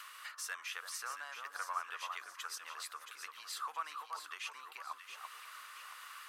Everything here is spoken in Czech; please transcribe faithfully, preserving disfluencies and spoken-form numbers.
Sem vše v silném vytrvalém dešti účastnili stovky lidí schovaných pod deštníky a